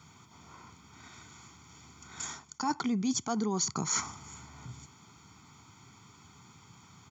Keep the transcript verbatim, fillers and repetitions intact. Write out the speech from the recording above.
как любить подростков